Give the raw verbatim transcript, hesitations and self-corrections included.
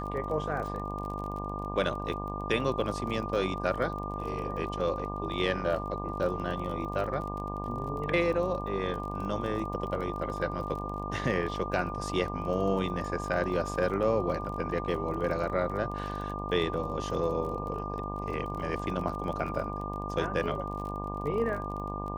¿Qué cosa hace? Bueno, eh, tengo conocimiento de guitarra, eh, de hecho estudié en la facultad un año de guitarra, pero eh, no me dedico a tocar la guitarra, o sea, no toco. Yo canto, si es muy necesario hacerlo, bueno, tendría que volver a agarrarla, pero yo eh, me defino más como cantante, soy ah, tenor. Mira, mira,